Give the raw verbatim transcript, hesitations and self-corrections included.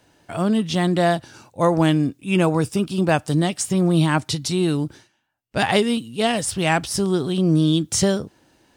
our own agenda or when, you know, we're thinking about the next thing we have to do. But I think, yes, we absolutely need to